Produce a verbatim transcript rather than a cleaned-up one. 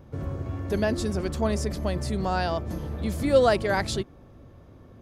dimensions of a twenty-six point two mile, you feel like you're actually